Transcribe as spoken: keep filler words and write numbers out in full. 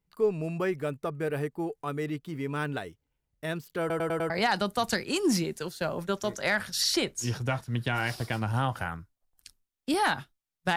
को मुम्बई गन्तव्य रहेको अमेरिकी विमानलाई Amsterdam... Ja, dat dat erin zit of zo. Of dat dat ergens zit. Die gedachten met jou eigenlijk aan de haal gaan. Ja.